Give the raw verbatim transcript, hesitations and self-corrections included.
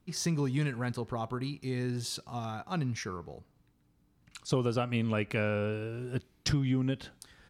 single unit rental property is uh, uninsurable. So does that mean like a, a two unit